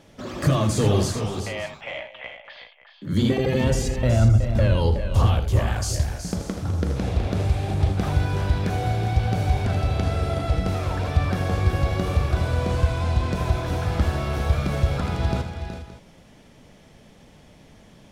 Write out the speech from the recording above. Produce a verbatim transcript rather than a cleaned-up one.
Consoles and Pancakes. V S M L Podcast.